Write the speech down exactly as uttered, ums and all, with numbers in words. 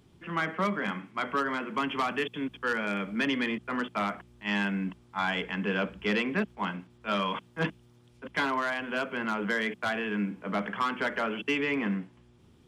For my program. My program has a bunch of auditions for uh, many, many summer stocks, and I ended up getting this one. So that's kind of where I ended up, and I was very excited and about the contract I was receiving, and